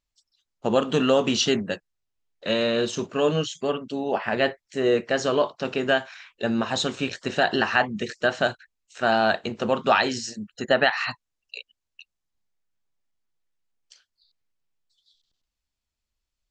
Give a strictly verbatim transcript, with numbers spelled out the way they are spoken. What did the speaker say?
فبرضه اللي هو بيشدك. آه سوبرانوس برضو حاجات، آه، كذا لقطة كده لما حصل فيه اختفاء لحد اختفى، فانت برضو عايز تتابع ح-